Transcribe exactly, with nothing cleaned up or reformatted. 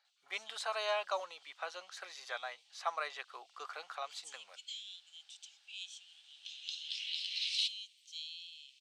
बिन्दुसाराया गावनि बिफाजों सोरजिजानाय साम्रायजोखौ गोख्रों खालामसिनदोंमोन।